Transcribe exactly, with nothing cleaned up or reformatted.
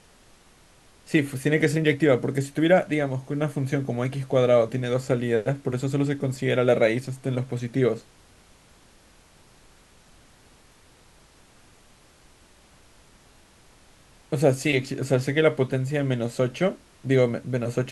Sí, pues tiene que ser inyectiva, porque si tuviera, digamos, que una función como x cuadrado tiene dos salidas, por eso solo se considera la raíz hasta en los positivos. O sea, sí, exi- o sea, sé que la potencia de menos ocho, digo, me- menos ocho